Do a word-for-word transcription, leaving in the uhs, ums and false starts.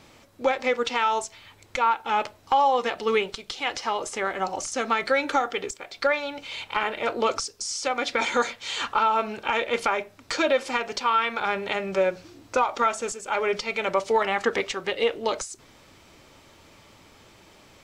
wet paper towels got up all of that blue ink. You can't tell it's there at all. So my green carpet is back to green, and it looks so much better. Um, I, if I could have had the time and, and the thought processes, I would have taken a before and after picture, but it looks